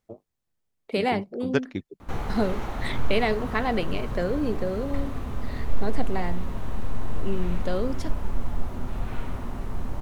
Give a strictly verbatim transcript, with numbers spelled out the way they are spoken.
Thế Mình là cũng cũng rất cũng kỳ cục. ừ, thế là cũng khá là đỉnh ấy. Tớ thì tớ nói thật là, ừm, tớ chắc